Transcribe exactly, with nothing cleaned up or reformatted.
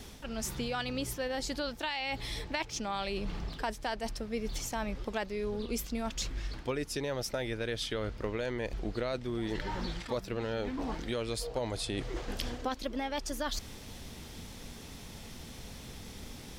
Oni misle da će to da traje večno, ali kad tad, eto, vidite sami, pogledaju istini u oči. Policija nema snage da reši ove probleme u gradu i potrebno je još dosta pomoći. Potrebna je veća zaštita.